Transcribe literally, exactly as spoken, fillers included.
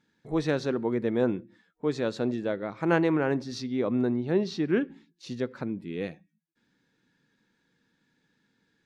호세아서를 보게 되면 호세아 선지자가 하나님을 아는 지식이 없는 현실을 지적한 뒤에